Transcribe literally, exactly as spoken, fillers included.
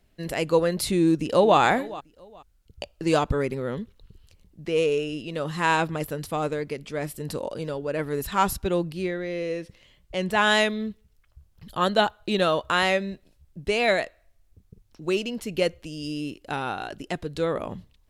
And I go into the O R, the operating room. They, you know, have my son's father get dressed into, you know, whatever this hospital gear is. And I'm on the, you know, I'm there waiting to get the uh, the epidural.